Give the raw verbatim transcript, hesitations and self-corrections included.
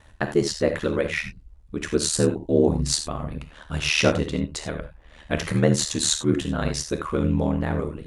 At this declaration, which was so awe-inspiring, I shuddered in terror, and commenced to scrutinize the crone more narrowly.